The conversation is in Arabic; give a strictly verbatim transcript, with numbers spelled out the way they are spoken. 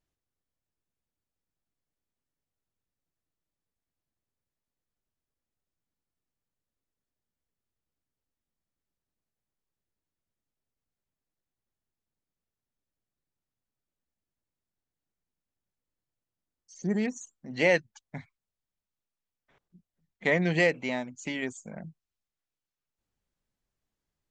سيريس جاد. كأنه جاد يعني سيريس.